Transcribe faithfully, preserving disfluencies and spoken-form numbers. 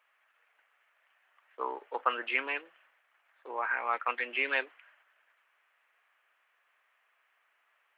So open the Gmail. So I have an account in Gmail.